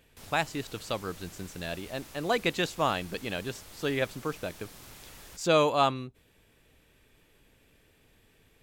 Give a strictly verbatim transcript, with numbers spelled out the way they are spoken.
classiest of suburbs in Cincinnati, and, and like it just fine, but, you know, just so you have some perspective. So, um...